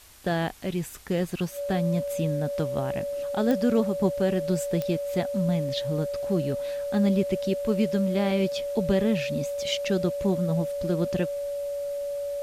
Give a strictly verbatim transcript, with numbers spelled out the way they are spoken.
та різке зростання цін на товари. Але дорога попереду здається менш гладкою. Аналітики повідомляють обережність щодо повного впливу тривоги